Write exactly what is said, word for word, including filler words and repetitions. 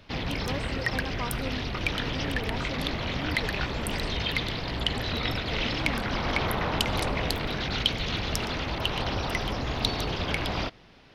ती बस येताना पाहून मी निराशेने उठून गेले.